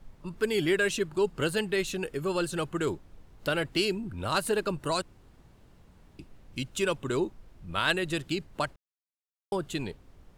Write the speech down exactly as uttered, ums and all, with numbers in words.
Company లీడర్షిప్కు presentation ఇవ్వవలసినప్పుడు తన team నాసిరకం project ఇచ్చినప్పుడు మేనేజర్కి పట్టకోపం వచ్చింది.